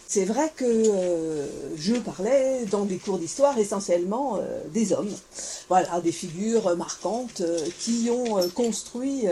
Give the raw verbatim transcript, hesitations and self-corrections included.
C'est vrai que euh, je parlais dans des cours d'histoire essentiellement euh, des hommes, voilà, des figures marquantes euh, qui ont euh, construit